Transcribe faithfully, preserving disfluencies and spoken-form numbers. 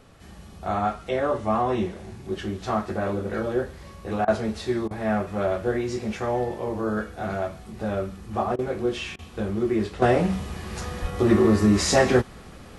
Uh, air volume, which we talked about a little bit earlier. It allows me to have uh, very easy control over uh, the volume at which the movie is playing. I believe it was the center